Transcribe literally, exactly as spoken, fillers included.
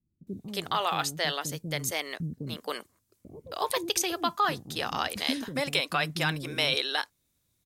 ala-asteella sitten sen, niin kuin, opettiko se jopa kaikkia aineita? Melkein kaikkia ainakin meillä.